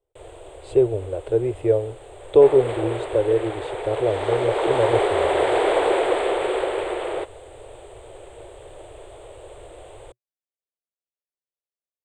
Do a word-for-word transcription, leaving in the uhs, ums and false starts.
Según la tradición, todo hinduista debe visitarla al menos una vez al año.